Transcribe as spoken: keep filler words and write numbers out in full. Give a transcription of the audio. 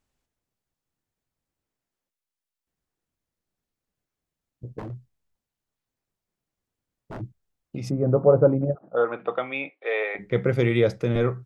Ok, ok. Y siguiendo por esa línea, a ver, me toca a mí, eh, ¿qué preferirías? ¿Tener